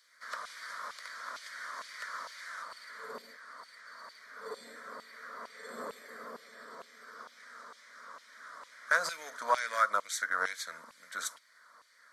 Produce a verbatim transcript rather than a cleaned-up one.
As he walked away, lighting up a cigarette and just